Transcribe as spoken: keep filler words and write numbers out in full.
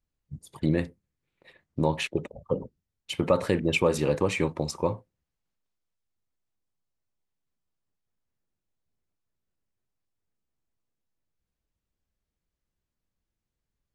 exprimé. Donc, je peux pas, je peux pas très bien choisir. Et toi, tu en penses quoi?